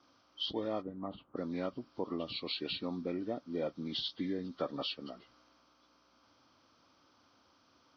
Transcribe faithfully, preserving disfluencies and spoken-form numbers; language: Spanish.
Fue además premiado por la Asociación Belga de Amnistía Internacional.